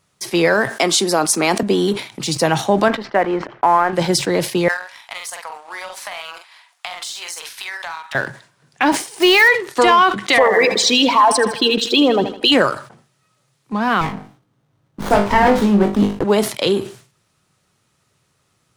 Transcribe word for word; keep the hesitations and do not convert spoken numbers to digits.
fear, and she was on Samantha Bee, and she's done a whole bunch of studies on the history of fear, and it's like a real thing, and she is a fear doctor. A fear for, doctor? For real. She has her P H D in, like, fear. Wow. From allergy with, the, with a